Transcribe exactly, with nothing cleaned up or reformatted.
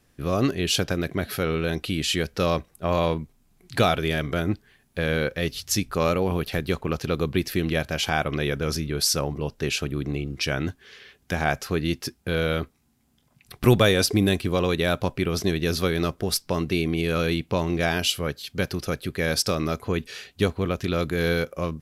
van, és hát ennek megfelelően ki is jött a, a Guardianben egy cikk arról, hogy hát gyakorlatilag a brit filmgyártás háromnegyede az így összeomlott, és hogy úgy nincsen. Tehát, hogy itt ö, próbálja ezt mindenki valahogy elpapírozni, hogy ez vajon a posztpandémiai pangás, vagy betudhatjuk-e ezt annak, hogy gyakorlatilag ö, a